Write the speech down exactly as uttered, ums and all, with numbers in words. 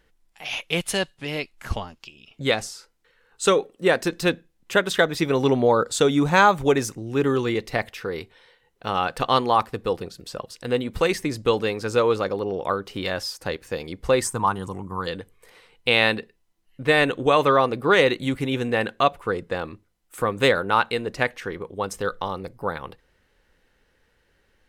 it's a bit clunky. Yes. So, yeah, to, to try to describe this even a little more, so you have what is literally a tech tree uh, to unlock the buildings themselves. And then you place these buildings as though it was like a little R T S type thing. You place them on your little grid. And then while they're on the grid, you can even then upgrade them from there, not in the tech tree, but once they're on the ground.